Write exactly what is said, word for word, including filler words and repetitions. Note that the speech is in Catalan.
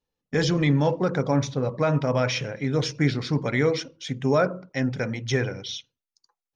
És un immoble que consta de planta baixa i dos pisos superiors situat entre mitgeres.